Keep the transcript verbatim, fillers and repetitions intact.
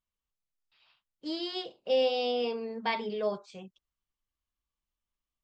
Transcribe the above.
y em, Bariloche.